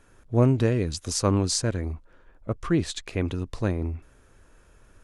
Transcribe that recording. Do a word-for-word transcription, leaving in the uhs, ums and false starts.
One day, as the sun was setting, a priest came to the plain.